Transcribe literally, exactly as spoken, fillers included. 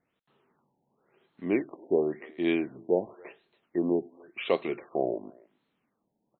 Milk syrup is best in its chocolate form.